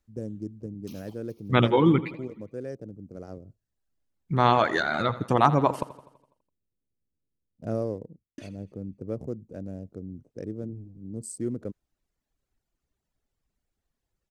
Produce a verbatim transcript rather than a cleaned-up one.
جدا جدا جدا. انا عايز اقول لك ان ما انا اللعبه بقول دي لك. اول ما طلعت انا كنت بلعبها. ما يعني انا كنت بلعبها بقى ف... اه انا كنت باخد انا كنت تقريبا نص يومي كان